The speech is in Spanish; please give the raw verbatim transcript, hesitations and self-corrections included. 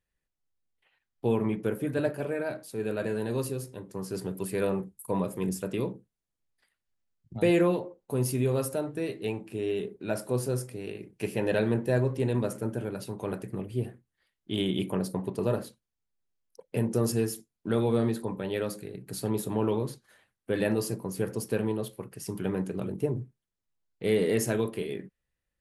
Por mi perfil de la carrera, soy del área de negocios, entonces me pusieron como administrativo, Ah, pero coincidió bastante en que las cosas que, que generalmente hago tienen bastante relación con la tecnología y, y con las computadoras. Entonces, luego veo a mis compañeros que, que son mis homólogos peleándose con ciertos términos porque simplemente no lo entienden. Eh, es algo que